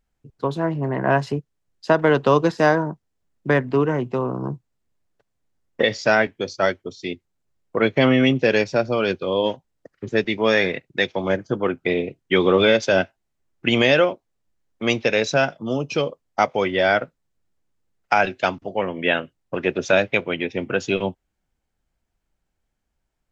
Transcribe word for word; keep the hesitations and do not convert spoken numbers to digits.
cosas en general así. O sea, pero todo que sea verduras y todo, ¿no? Exacto, exacto, sí. Porque es que a mí me interesa sobre todo ese tipo de, de comercio porque yo creo que, o sea, primero me interesa mucho apoyar al campo colombiano, porque tú sabes que pues yo siempre he sido